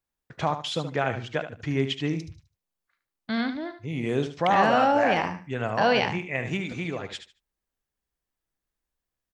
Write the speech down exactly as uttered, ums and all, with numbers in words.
talk to some guy who's gotten a P H D. Mm-hmm. He is proud oh, of that, yeah. you know. Oh yeah. And he, and he he likes